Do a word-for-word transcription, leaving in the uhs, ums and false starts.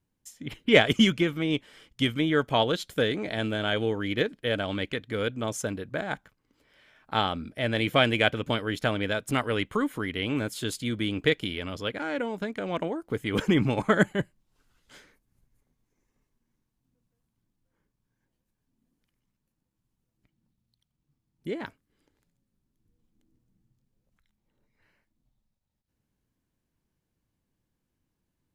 Yeah, you give me give me your polished thing, and then I will read it, and I'll make it good, and I'll send it back. Um, and then he finally got to the point where he's telling me that's not really proofreading, that's just you being picky. And I was like, I don't think I want to work with you anymore. Yeah.